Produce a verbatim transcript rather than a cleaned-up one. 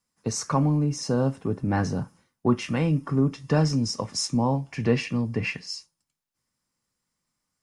is commonly served with meze, which may include dozens of small traditional dishes.